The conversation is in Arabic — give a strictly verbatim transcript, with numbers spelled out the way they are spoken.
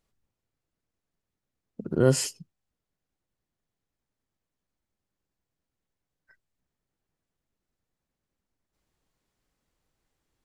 بس